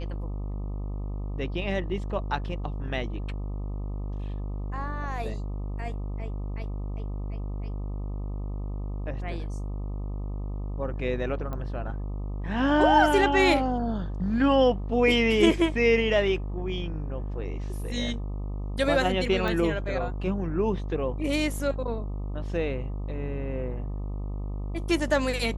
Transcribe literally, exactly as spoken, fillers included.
Yo tampoco. ¿De quién es el disco A King of Magic? Ay, sí. ay, ay, ay, ay, ay, ay. Este. Rayos. Porque del otro no me suena. ¡Ah! ¡Oh, sí la pegué! No puede ser, era de Queen, no puede ser. Sí. Yo me iba a sentir muy mal si no la pegaba. ¿Qué es un lustro? ¿Qué es eso? No sé. Eh... Es que esto está muy